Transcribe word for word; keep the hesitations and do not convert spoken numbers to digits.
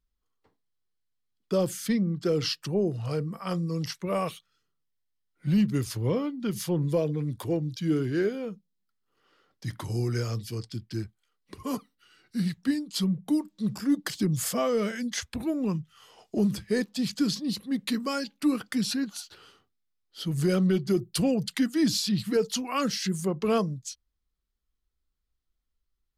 Da fing der Strohhalm an und sprach: »Liebe Freunde, von wannen kommt ihr her?« Die Kohle antwortete: »Ich bin zum guten Glück dem Feuer entsprungen, und hätte ich das nicht mit Gewalt durchgesetzt, so wär mir der Tod gewiss, ich wär zu Asche verbrannt.«